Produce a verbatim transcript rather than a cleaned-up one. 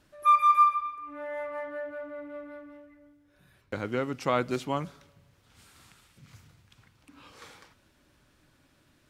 Have you ever tried this one?